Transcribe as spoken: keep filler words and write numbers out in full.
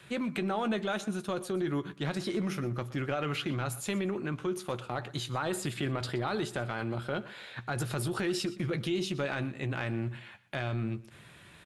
eben genau in der gleichen Situation, die du, die hatte ich eben schon im Kopf, die du gerade beschrieben hast. Zehn Minuten Impulsvortrag. Ich weiß, wie viel Material ich da reinmache. Also versuche ich, über, gehe ich über ein, in einen, ähm,